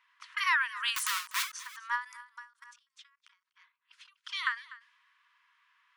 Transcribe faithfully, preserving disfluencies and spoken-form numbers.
The parent resemblance of the man in the velveteen jacket. If you can.